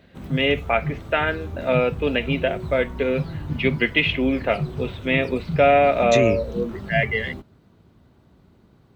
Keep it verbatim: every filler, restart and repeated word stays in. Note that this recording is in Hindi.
में पाकिस्तान अ, तो नहीं था बट जो ब्रिटिश रूल था उसमें उसका अ, जी। वो दिखाया गया है।